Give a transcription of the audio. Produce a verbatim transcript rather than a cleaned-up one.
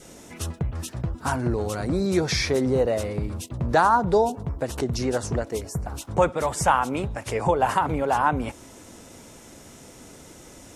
Allora, io sceglierei Dado perché gira sulla testa, poi però Sami perché o la ami o la ami.